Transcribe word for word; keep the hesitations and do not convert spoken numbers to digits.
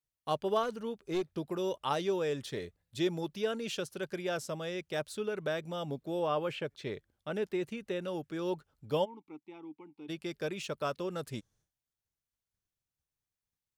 અપવાદરૂપ એક ટુકડો આઈઓએલ છે, જે મોતિયાની શસ્ત્રક્રિયા સમયે કેપ્સ્યુલર બેગમાં મૂકવો આવશ્યક છે અને તેથી તેનો ઉપયોગ ગૌણ પ્રત્યારોપણ તરીકે કરી શકાતો નથી.